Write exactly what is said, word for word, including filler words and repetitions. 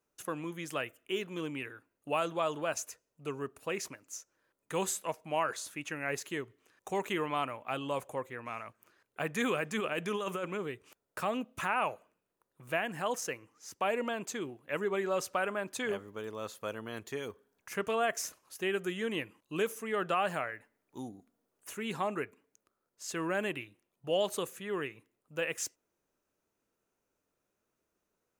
for movies like eight millimeter, Wild Wild West, The Replacements, Ghost of Mars featuring Ice Cube, Corky Romano. I love Corky Romano. I do, I do, I do love that movie. Kung Pao, Van Helsing, Spider-Man two. Everybody loves Spider-Man two. Everybody loves Spider-Man two. Triple X, State of the Union, Live Free or Die Hard. Ooh. three hundred, Serenity, Balls of Fury, The Exp-